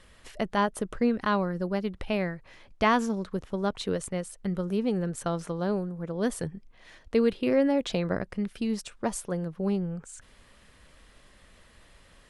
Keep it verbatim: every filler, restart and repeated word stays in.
At that supreme hour the wedded pair, dazzled with voluptuousness and believing themselves alone, were to listen. They would hear in their chamber a confused rustling of wings.